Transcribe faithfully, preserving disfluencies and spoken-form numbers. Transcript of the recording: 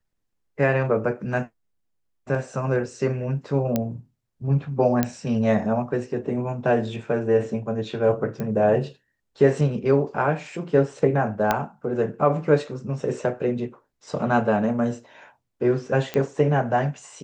Caramba, ba- natação deve ser muito, muito bom, assim. É, é uma coisa que eu tenho vontade de fazer, assim, quando eu tiver a oportunidade. Que, assim, eu acho que eu sei nadar, por exemplo. Óbvio que eu acho que, não sei se você aprende só a nadar, né? Mas eu acho que eu sei nadar em piscina.